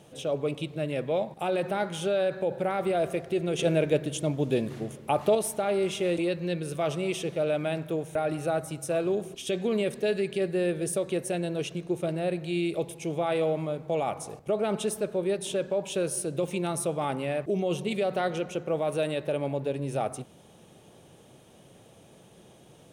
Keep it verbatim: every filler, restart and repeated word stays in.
czy o błękitne niebo, ale także poprawia efektywność energetyczną budynków. A to staje się jednym z ważniejszych elementów realizacji celów, szczególnie wtedy, kiedy wysokie ceny nośników energii odczuwają Polacy. Program Czyste Powietrze poprzez dofinansowanie umożliwia także przeprowadzenie termomodernizacji.